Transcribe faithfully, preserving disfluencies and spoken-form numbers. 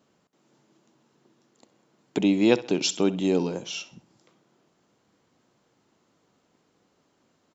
привет ты что делаешь